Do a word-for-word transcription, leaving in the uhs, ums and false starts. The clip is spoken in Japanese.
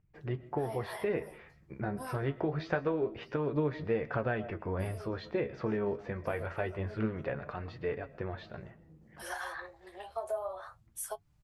立候補して、なんその立候補したど人同士で課題曲を演奏して、それを先輩が採点するみたいな感じでやってましたね。ああ、なるほど。そっ